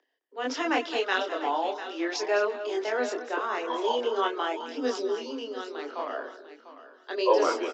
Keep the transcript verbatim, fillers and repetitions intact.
One time I came out of the mall years ago, and there was a guy leaning on my, he was leaning on my car. I mean, Oh my just,